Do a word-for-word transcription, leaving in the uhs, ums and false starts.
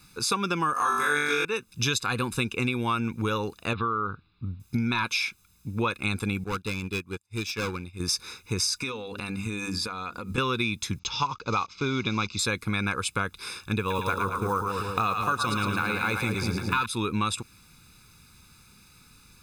Some of them are, are very good at it. Just I don't think anyone will ever match what Anthony Bourdain did with his show and his his skill and his uh, ability to talk about food and, like you said, command that respect and develop that rapport. Uh, Parts Unknown, I, I think, is an absolute must.